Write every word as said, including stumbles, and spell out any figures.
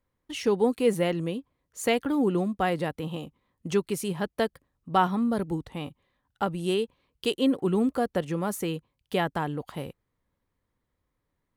شعبوں کے ذیل میں سینکڑوں علوم پائے جاتے ہیں جو کسی حد تک باہم مربوط ہیں اب یہ کہ ان علوم کا ترجمہ سے کیا تعلق ہے ۔